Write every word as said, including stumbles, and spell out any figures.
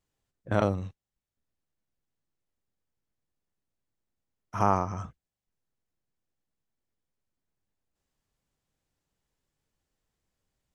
Ờ. À.